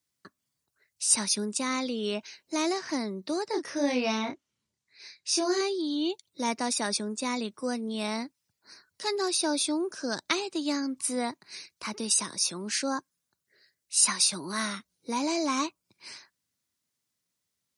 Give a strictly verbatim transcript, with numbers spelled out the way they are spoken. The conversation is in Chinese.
小熊家里来了很多的客人。熊阿姨来到小熊家里过年，看到小熊可爱的样子，她对小熊说：“小熊啊，来来来，